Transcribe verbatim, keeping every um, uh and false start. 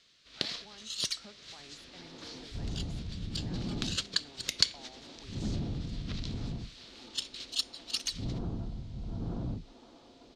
Prep once, cook twice, and enjoy the flavors. Macaroni noodles all week.